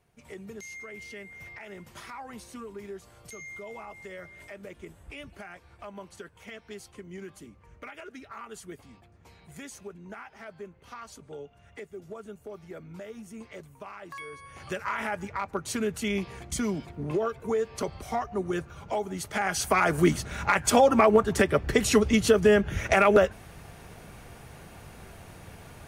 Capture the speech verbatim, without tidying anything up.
administration and empowering student leaders to go out there and make an impact amongst their campus community. But I got to be honest with you. This would not have been possible if it wasn't for the amazing advisors that I had the opportunity to work with, to partner with over these past five weeks. I told them I want to take a picture with each of them, and I let